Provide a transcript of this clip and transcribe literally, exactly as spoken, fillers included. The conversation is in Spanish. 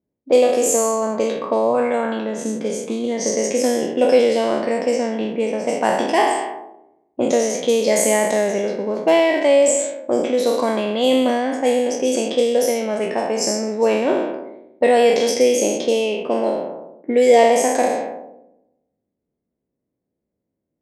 de lo que son del colon y los intestinos, entonces que son lo que ellos llaman, creo que son limpiezas hepáticas. Entonces que ya sea a través de los jugos verdes o incluso con enemas. Hay unos que dicen que los enemas de café son muy buenos, pero hay otros que dicen que como lo ideal es sacar